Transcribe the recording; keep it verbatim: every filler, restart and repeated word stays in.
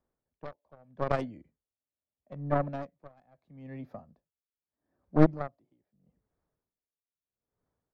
dot com dot a u and nominate via our community fund. We'd love to hear from you.